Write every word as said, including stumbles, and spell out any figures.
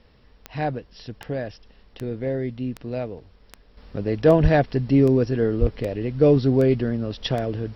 habits suppressed to a very deep level, where they don't have to deal with it or look at it. It goes away during those childhood